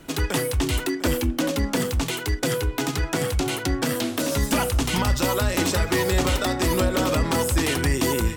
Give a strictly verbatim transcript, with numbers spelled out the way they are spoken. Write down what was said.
Majala e chabini batati nwela ba masibi